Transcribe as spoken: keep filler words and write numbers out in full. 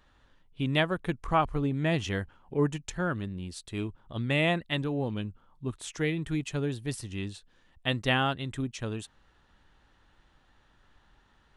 He never could properly measure or determine these two. A man and a woman looked straight into each other's visages and down into each other's